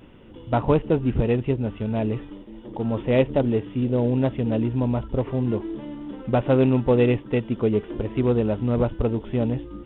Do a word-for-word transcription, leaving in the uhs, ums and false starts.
Bajo estas diferencias nacionales, como se ha establecido un nacionalismo más profundo, basado en un poder estético y expresivo de las nuevas producciones,